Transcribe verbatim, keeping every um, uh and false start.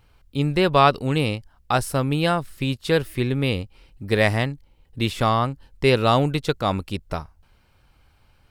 इं'दे बाद उ'नें असमिया फीचर फिल्में ग्रहण, रिशांग ते राउड च कम्म कीता।